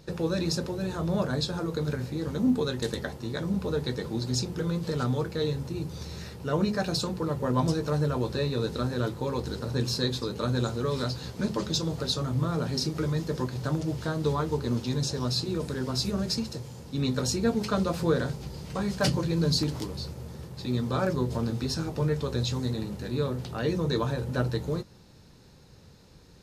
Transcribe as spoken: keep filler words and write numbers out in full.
ese poder, y ese poder es amor. A eso es a lo que me refiero. No es un poder que te castiga, no es un poder que te juzgue, es simplemente el amor que hay en ti. La única razón por la cual vamos detrás de la botella, o detrás del alcohol, o detrás del sexo, detrás de las drogas, no es porque somos personas malas, es simplemente porque estamos buscando algo que nos llene ese vacío, pero el vacío no existe. Y mientras sigas buscando afuera, vas a estar corriendo en círculos. Sin embargo, cuando empiezas a poner tu atención en el interior, ahí es donde vas a darte cuenta